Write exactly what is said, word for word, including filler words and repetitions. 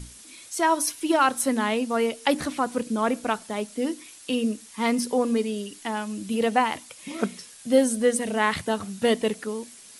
Selfs veeartseny waar jy uitgevat word na die praktyk toe en hands-on met die um, diere werk. Wat? Dis dis regtig bitter cool.